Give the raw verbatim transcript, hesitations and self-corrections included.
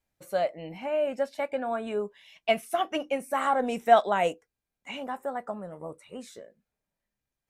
sudden, hey, just checking on you. And something inside of me felt like, dang, I feel like I'm in a rotation.